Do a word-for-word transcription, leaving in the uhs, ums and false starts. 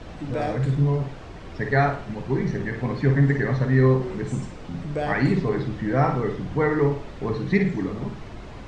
Claro, eso es uno, se queda, como tú dices, que he conocido gente que no ha salido de su Back. país o de su ciudad o de su pueblo o de su círculo, ¿no?